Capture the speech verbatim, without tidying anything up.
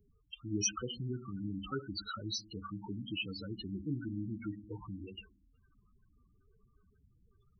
Wir sprechen hier von einem Teufelskreis, der von politischer Seite nur ungenügend durchbrochen wird.